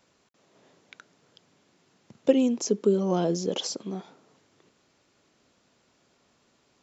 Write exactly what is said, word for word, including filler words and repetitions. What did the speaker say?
принципы лазерсона